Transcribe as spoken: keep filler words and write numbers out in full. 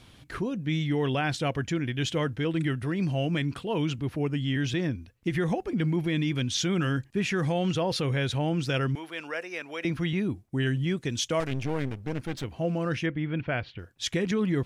Could be your last opportunity to start building your dream home and close before the year's end. If you're hoping to move in even sooner, Fisher Homes also has homes that are move-in ready and waiting for you, where you can start enjoying the benefits of homeownership even faster. Schedule your